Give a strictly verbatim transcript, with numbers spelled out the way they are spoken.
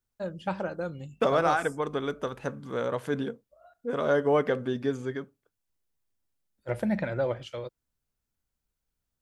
مش هحرق دمي طب انا عارف خلاص. برضو اللي انت بتحب رافينيا، ايه رايك؟ هو كان بيجز كده. رافينيا كان اداء وحش قوي.